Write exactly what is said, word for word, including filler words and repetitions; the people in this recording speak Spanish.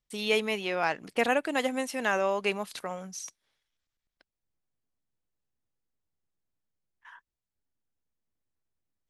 Sí, hay medieval. Qué raro que no hayas mencionado Game of Thrones.